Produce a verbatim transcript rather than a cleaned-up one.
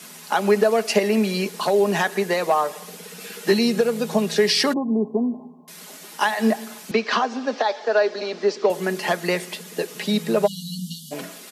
And when they were telling me how unhappy they were, the leader of the country should have listened. And because of the fact that I believe this government have left the people of